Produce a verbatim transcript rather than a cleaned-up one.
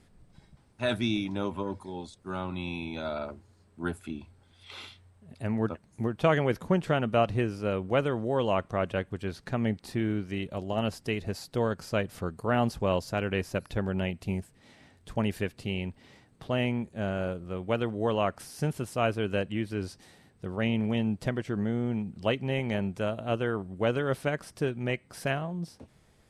heavy, no vocals, droney, uh, riffy. And we're we're talking with Quintron about his uh, Weather Warlock project, which is coming to the Alana State Historic Site for Groundswell Saturday, September nineteenth, twenty fifteen. Playing uh, the Weather Warlock synthesizer that uses the rain, wind, temperature, moon, lightning, and uh, other weather effects to make sounds.